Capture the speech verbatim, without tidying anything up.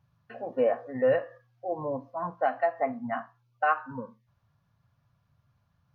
trouvèrent le au mont Santa Catalina par Mons.